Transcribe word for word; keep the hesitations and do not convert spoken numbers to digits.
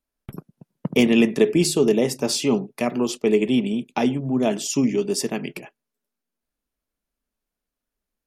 En el entrepiso de la Estación Carlos Pellegrini hay un mural suyo de cerámica.